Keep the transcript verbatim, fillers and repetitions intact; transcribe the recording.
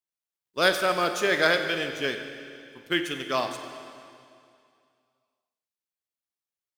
Last time I checked, I haven't been in jail for preaching the gospel.